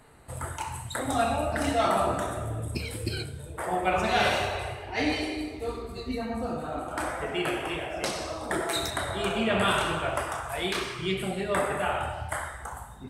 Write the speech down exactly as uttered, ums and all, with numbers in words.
Semua tu kasih tahu apa? Oh, pada saya. Ai tu jadi dah motor. Jadi dah, jadi dah. Ini dia dah mak juga. Ai dia tu dia oh kita.